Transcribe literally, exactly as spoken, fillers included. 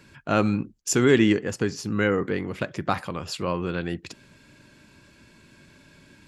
Um, so really, I suppose it's a mirror being reflected back on us rather than any